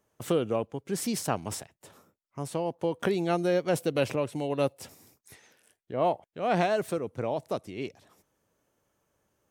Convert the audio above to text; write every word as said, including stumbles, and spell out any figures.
föredrag på precis samma sätt. Han sa på klingande Västerbergslagsmålet: ja, jag är här för att prata till er.